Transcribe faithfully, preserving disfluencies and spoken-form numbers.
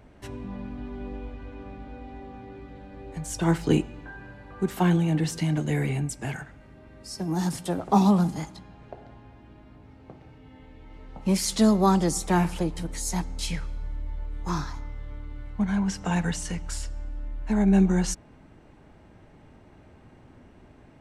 And Starfleet would finally understand Illyrians better. So after all of it, you still wanted Starfleet to accept you. Why? When I was five or six, I remember us